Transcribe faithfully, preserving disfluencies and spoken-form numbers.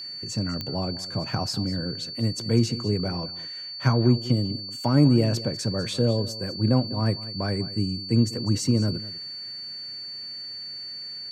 It's in our blogs called House of Mirrors, and it's basically about how we can find the aspects of ourselves that we don't like by the things that we see in other people.